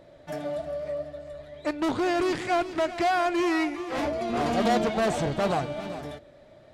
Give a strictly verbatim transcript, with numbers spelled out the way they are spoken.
انه غيري خان مكاني. قناة النصر طبعا.